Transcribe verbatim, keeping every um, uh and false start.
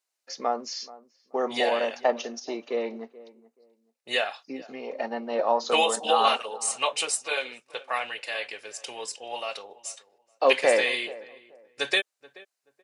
months were more yeah, yeah. attention-seeking. Yeah. Excuse yeah. me, and then they also towards were all not... adults, not just um, the primary caregivers, towards all adults. Okay. Because they, okay. The, the, the,